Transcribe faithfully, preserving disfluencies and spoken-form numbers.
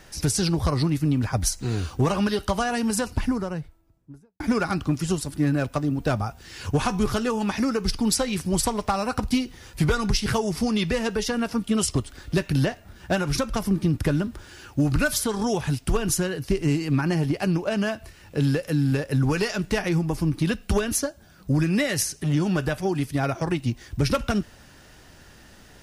في السجن وخرجوني فيني من الحبس. مم. ورغم اللي القضايا راهي مازالت محلوله، راهي محلوله عندكم في سوسه هنا القضيه متابعه، وحبوا يخلوها محلوله باش تكون سيف مسلط على رقبتي في بالهم باش يخوفوني بها باش انا فهمتني نسكت، لكن لا، انا باش نبقى فهمتني نتكلم وبنفس الروح التوانسه، معناها لانه انا ال ال الولاء نتاعي هم فهمتني للتوانسه وللناس اللي هم دافعوا لي فيني على حريتي باش نبقى